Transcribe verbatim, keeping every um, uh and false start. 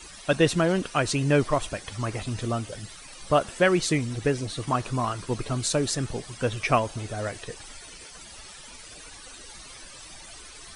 At this moment, I see no prospect of my getting to London, but very soon the business of my command will become so simple that a child may direct it.